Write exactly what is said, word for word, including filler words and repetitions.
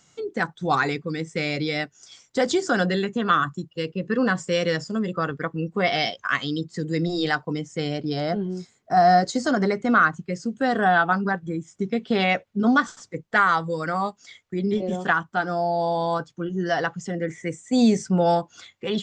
attuale come serie. Cioè ci sono delle tematiche che per una serie, adesso non mi ricordo, però comunque è a inizio duemila come serie, mm. eh, ci sono delle tematiche super avanguardistiche che non mi aspettavo, no? Quindi ti trattano tipo il- la questione del sessismo, il